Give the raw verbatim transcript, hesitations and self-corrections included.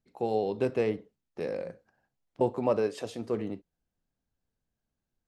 こう出て行って、遠くまで写真撮りに